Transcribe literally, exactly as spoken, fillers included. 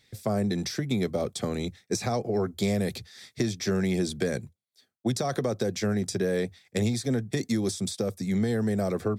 find intriguing about Tony is how organic his journey has been. We talk about that journey today, and he's going to hit you with some stuff that you may or may not have heard